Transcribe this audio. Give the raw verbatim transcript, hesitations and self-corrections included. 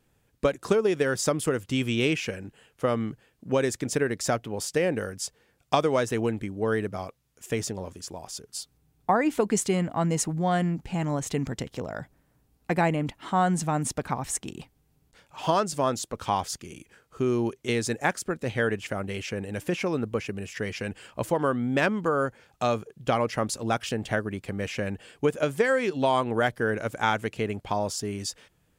But clearly there is some sort of deviation from what is considered acceptable standards. Otherwise, they wouldn't be worried about facing all of these lawsuits. Ari focused in on this one panelist in particular, a guy named Hans von Spakovsky. Hans von Spakovsky, who is an expert at the Heritage Foundation, an official in the Bush administration, a former member of Donald Trump's Election Integrity Commission, with a very long record of advocating policies